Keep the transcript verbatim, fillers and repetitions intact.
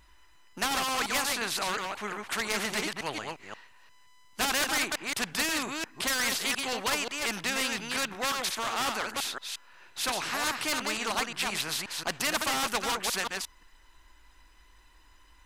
Not all yeses are created equally. Not every to-do carries equal weight in doing good works for others. So how can we, like Jesus, identify the works that